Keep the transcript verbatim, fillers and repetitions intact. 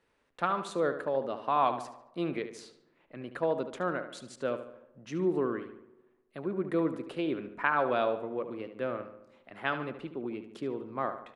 Tom Sawyer called the hogs ingots, and he called the turnips and stuff jewelry. And we would go to the cave and powwow over what we had done, and how many people we had killed and marked.